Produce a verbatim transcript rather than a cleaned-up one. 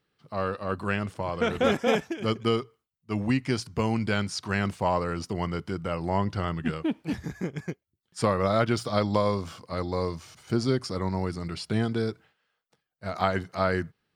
our our grandfather, the, the the the weakest bone dense grandfather is the one that did that a long time ago. Sorry, but I just I love I love physics. I don't always understand it. I I